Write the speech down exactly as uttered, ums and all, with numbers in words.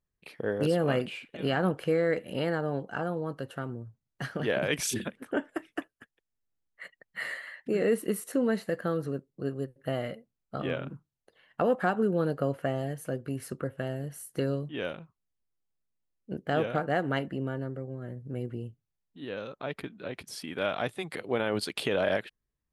care as Yeah, like much. Yeah. yeah, I don't care and I don't I don't want the trauma. Yeah, Like exactly. yeah, it's it's too much that comes with with, with that. Yeah. Um I would probably want to go fast, like be super fast still. Yeah. That would Yeah. probably that might be my number one, maybe. Yeah. I could I could see that. I think when I was a kid, I actually